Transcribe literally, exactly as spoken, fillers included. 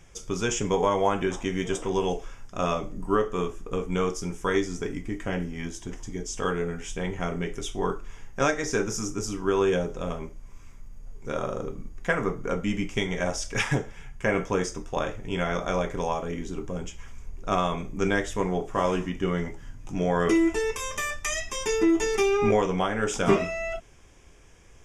position, but what I want to do is give you just a little uh, grip of, of notes and phrases that you could kind of use to, to get started and understanding how to make this work. And like I said, this is this is really a um, uh, kind of a, a B B King-esque kind of place to play. You know, I, I like it a lot. I use it a bunch. Um, the next one will probably be doing more of more of the minor sound.